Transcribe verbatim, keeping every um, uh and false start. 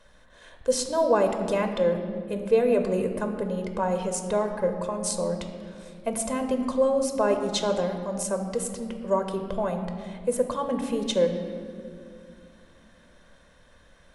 The snow-white gander, invariably accompanied by his darker consort, and standing close by each other on some distant rocky point, is a common feature